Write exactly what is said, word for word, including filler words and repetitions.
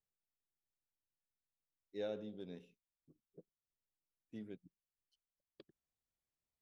Ja, die bin ich. Die bin ich.